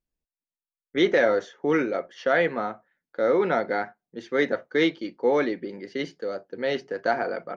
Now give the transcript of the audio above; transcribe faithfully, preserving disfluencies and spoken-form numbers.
Videos hullab Shaima ka õunaga, mis võidab kõigi koolipingis istuvate meeste tähelepanu.